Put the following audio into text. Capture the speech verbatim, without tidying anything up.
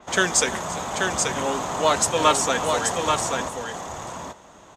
Turn signal. Turn signal. Watch the left side. Watch the left side for you.